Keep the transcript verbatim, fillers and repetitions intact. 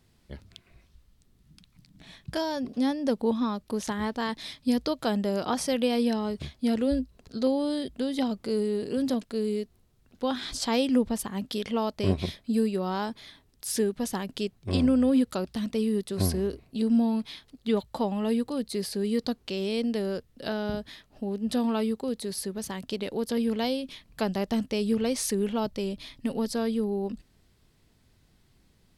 ก็ยันเดกูฮอกูสายตายอตัวกันเดอออสเตรเลียยอยอรู้รู้รู้จอคือรู้จอคือพวกใช้รู้ภาษาอังกฤษรอเตอยู่อยู่สื่อภาษาอังกฤษอีนู้นู้อยู่กับต่างแต่อยู่จู่ซื้ออยู่มองอยู่ของเราอยู่ก็จู่ซื้ออยู่ตะเกนเดอเอ่อหูจงเราอยู่ก็จู่ซื้อภาษาอังกฤษเดอว่าจะอยู่ไล่กันแต่ต่างแต่อยู่ไล่ซื้อรอเตเนว่าจะอยู่